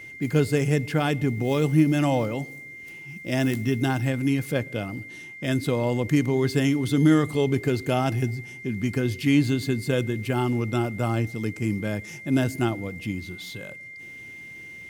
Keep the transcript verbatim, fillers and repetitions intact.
because they had tried to boil him in oil, and it did not have any effect on him. And so all the people were saying it was a miracle because God had, because Jesus had said that John would not die till he came back. And that's not what Jesus said.